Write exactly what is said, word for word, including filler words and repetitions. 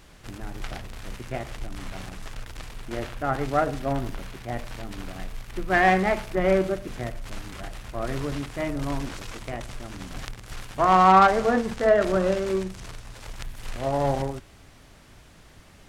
in ninety-five. But the cat's coming back. Yes, thought he wasn't going to, but the cat's coming back. The very next day, but the cat's coming back. Thought he wouldn't stay long, but the cat's coming back. Thought he wouldn't stay away. Oh.